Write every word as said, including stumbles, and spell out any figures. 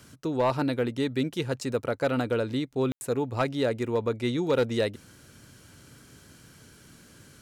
ಮತ್ತು ವಾಹನಗಳಿಗೆ ಬೆಂಕಿ ಹಚ್ಚಿದ ಪ್ರಕರಣಗಳಲ್ಲಿ ಪೊಲೀಸರು ಭಾಗಿಯಾಗಿರುವ ಬಗ್ಗೆಯೂ ವರದಿಯಾಗಿದೆ.